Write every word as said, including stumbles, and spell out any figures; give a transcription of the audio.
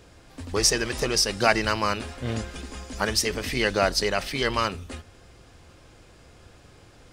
But he said, let me tell you, say God in a man. Mm. And him say, if you fear God, so you fear man.